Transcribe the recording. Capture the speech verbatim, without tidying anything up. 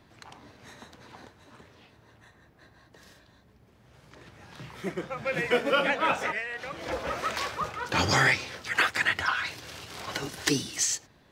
Don't worry, you're not gonna die. Although these